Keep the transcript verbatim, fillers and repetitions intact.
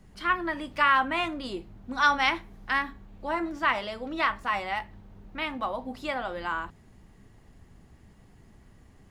ช่างนาฬิกาแม่งดิมึงเอาไหมอ่ะกูให้มึงใส่เลยกูไม่อยากใส่แล้วแม่งบอกว่ากูเครียดตลอดเวลา